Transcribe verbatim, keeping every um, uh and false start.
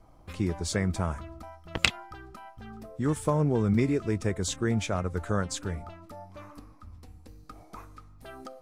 key at the same time. Your phone will immediately take a screenshot of the current screen.